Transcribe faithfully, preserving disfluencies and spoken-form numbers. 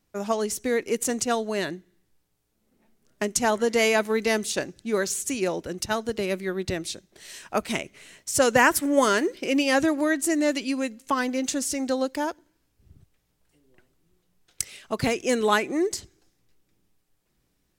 for the Holy Spirit, it's until when? Until the day of redemption. You are sealed until the day of your redemption. Okay, so that's one. Any other words in there that you would find interesting to look up? Okay, enlightened.